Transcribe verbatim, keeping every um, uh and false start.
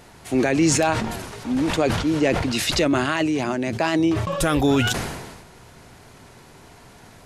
Fungaliza, mtu akija kujificha mahali haonekani. Tangu